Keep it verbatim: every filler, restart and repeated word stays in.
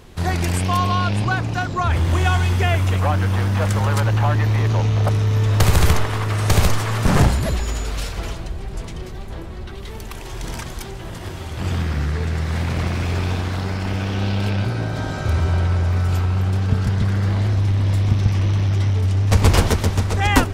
Taking small arms left and right. We are engaging. Roger, two. Just deliver the target vehicle.